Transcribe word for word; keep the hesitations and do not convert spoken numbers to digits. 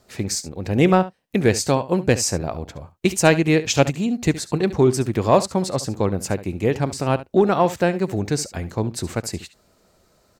Pfingsten, Unternehmer, Investor und Bestseller-Autor. Ich zeige dir Strategien, Tipps und Impulse, wie du rauskommst aus dem goldenen Zeit gegen Geld Hamsterrad, ohne auf dein gewohntes Einkommen zu verzichten.